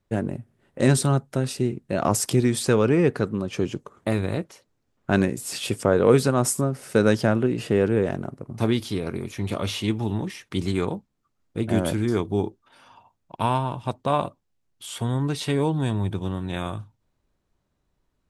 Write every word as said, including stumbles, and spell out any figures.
Yani en son hatta şey e, askeri üsse varıyor ya kadınla çocuk. Evet. Hani şifayla. O yüzden aslında fedakarlığı işe yarıyor yani adamın. Tabii ki yarıyor. Çünkü aşıyı bulmuş, biliyor ve Evet. götürüyor. Bu Aa, hatta sonunda şey olmuyor muydu bunun ya?